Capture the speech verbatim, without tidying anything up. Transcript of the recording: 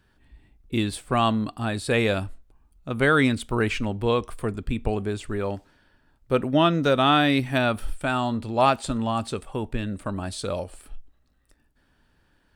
is from Isaiah, a very inspirational book for the people of Israel, but one that I have found lots and lots of hope in for myself.